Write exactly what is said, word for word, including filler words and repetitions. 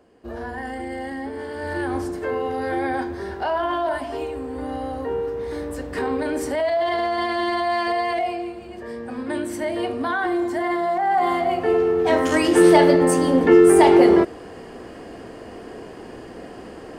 Every seventeen seconds.